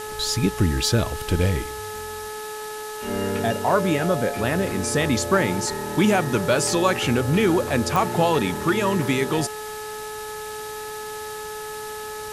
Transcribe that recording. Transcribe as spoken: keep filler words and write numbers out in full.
See it for yourself today. At R B M of Atlanta in Sandy Springs, we have the best selection of new and top quality pre-owned vehicles